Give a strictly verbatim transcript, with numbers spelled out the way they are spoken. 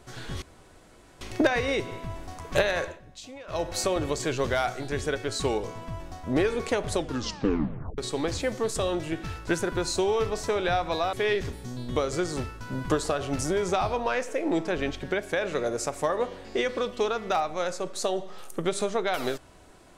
Daí, é, tinha a opção de você jogar em terceira pessoa, mesmo que a opção principal pessoa, mas tinha a opção de terceira pessoa e você olhava lá, feito, às vezes o personagem deslizava, mas tem muita gente que prefere jogar dessa forma e a produtora dava essa opção para a pessoa jogar mesmo.